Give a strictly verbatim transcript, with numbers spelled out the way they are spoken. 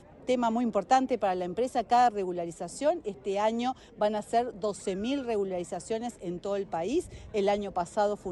Tema muy importante para la empresa, cada regularización. Este año van a ser doce mil regularizaciones en todo el país. El año pasado fue